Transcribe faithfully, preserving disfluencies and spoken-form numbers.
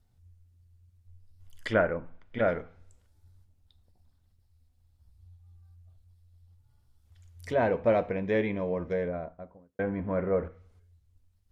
Claro, claro. Claro, para aprender y no volver a, a cometer el mismo error.